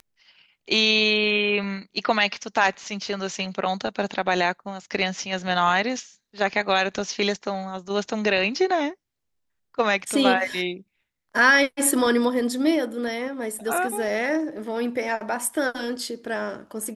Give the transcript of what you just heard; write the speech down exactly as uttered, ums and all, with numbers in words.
E, e como é que tu tá te sentindo assim pronta para trabalhar com as criancinhas menores? Já que agora tuas filhas estão, as duas estão grandes, né? Como é que tu Sim. vai? Ai, Simone, morrendo de medo, né? Mas se Deus Ah, quiser, eu vou empenhar bastante para conseguir